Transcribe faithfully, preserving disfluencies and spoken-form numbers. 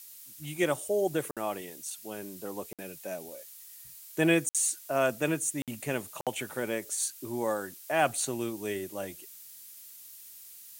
you get a whole different audience when they're looking at it that way. Then it's uh, then it's the kind of culture critics who are absolutely like